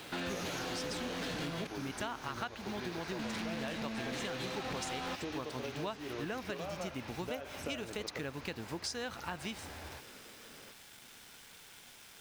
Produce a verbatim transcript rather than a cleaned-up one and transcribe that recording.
L'État a rapidement demandé au tribunal d'organiser un nouveau procès, pointant du doigt l'invalidité des brevets et le fait que l'avocat de Voxer avait